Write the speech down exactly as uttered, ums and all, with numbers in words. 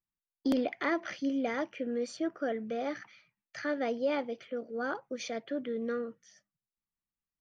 Il apprit là que Monsieur Colbert travaillait avec le roi au château de Nantes.